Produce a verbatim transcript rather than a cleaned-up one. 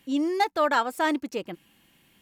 ഇന്നത്തോടെ അവസാനിപ്പിച്ചേക്കണം.